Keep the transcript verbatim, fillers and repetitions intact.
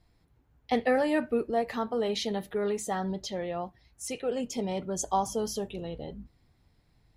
An earlier bootleg compilation of Girly Sound material, "Secretly Timid", was also circulated.